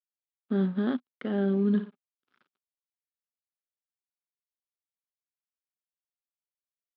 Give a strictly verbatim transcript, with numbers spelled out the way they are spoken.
Ajá, cada uno.